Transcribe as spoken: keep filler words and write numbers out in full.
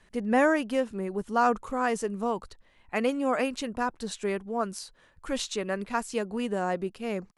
did Mary give me, with loud cries invoked, and in your ancient baptistry at once Christian and Cassia Guida I became.